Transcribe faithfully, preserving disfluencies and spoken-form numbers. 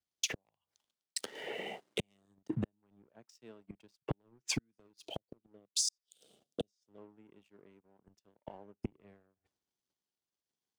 straw. And then when you exhale, you just blow through those puckered lips as slowly as you're able until all of the air